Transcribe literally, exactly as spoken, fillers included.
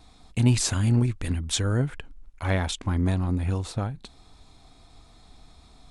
"Any sign we've been observed?" I asked my men on the hillsides.